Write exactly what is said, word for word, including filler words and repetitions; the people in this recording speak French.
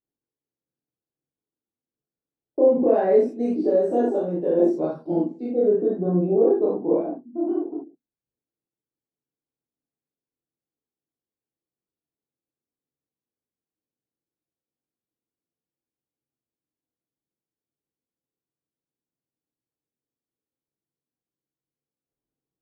Comme quoi? Explique, ça ça ça m'intéresse par contre. Tu fais des trucs dangereux comme quoi?